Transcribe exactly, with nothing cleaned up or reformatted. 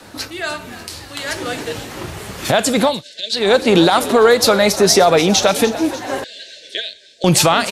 Herzlich willkommen. Haben Sie gehört, die Love Parade soll nächstes Jahr bei Ihnen stattfinden? Und zwar